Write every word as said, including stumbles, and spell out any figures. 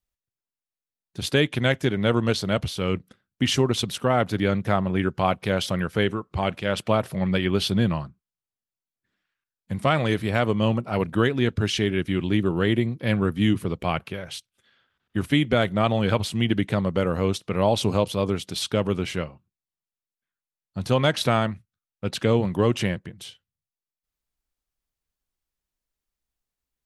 To stay connected and never miss an episode, be sure to subscribe to the Uncommon Leader podcast on your favorite podcast platform that you listen in on. And finally, if you have a moment, I would greatly appreciate it if you would leave a rating and review for the podcast. Your feedback not only helps me to become a better host, but it also helps others discover the show. Until next time, let's go and grow champions.